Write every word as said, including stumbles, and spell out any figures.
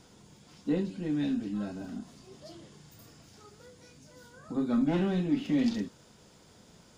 దేని ప్రియమైన బిడ్డలారా, ఒక గంభీరమైన విషయం ఏంటంటే